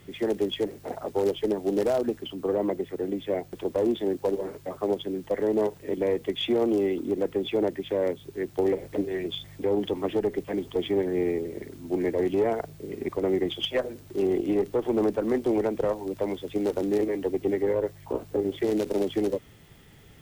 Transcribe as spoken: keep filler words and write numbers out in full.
atención, atención a poblaciones vulnerables, que es un programa que se realiza en nuestro país, en el cual bueno, trabajamos en el terreno en la detección y, y en la atención a aquellas eh, poblaciones de adultos mayores que están en situaciones de vulnerabilidad eh, económica y social. Eh, y después, fundamentalmente, un gran trabajo que estamos haciendo también en lo que tiene que ver con la prevención y la promoción de la